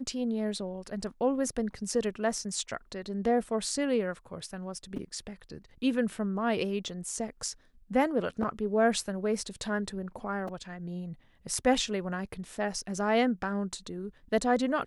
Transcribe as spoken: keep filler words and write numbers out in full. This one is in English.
seventeen years old and have always been considered less instructed and therefore sillier, of course, than was to be expected, even from my age and sex, then will it not be worse than a waste of time to inquire what I mean, especially when I confess, as I am bound to do, that I do not